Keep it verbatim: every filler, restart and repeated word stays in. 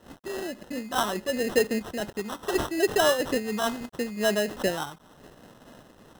Tak, wtedy się tym świadkiem, a coś musiało się wydarzyć przez dwanaście lat.